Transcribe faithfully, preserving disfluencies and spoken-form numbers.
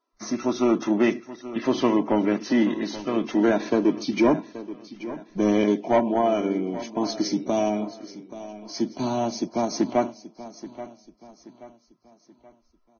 S'il faut se retrouver, il faut se reconvertir et se retrouver à faire des petits jobs. Ben, crois-moi, euh, je pense que c'est pas, c'est pas, c'est pas, c'est pas, c'est pas, c'est pas, c'est pas, c'est pas, c'est pas, c'est pas.